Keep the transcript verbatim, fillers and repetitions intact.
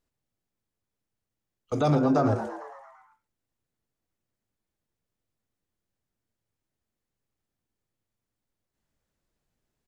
Contame, contame.